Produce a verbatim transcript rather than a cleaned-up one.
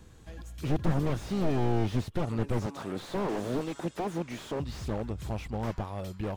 Je te remercie, euh, j'espère ne pas être le seul. Vous en écoutez, vous, du son d'Islande, franchement, à part euh, Björk.